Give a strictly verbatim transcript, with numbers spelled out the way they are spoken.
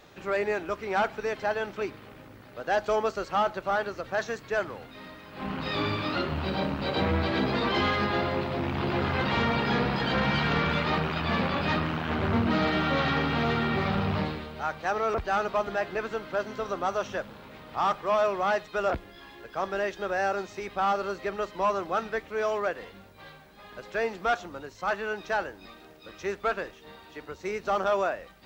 Mediterranean looking out for the Italian fleet, but that's almost as hard to find as the fascist general. Our camera looked down upon the magnificent presence of the mother ship. Ark Royal rides below. The combination of air and sea power that has given us more than one victory already. A strange merchantman is sighted and challenged, but she's British. She proceeds on her way.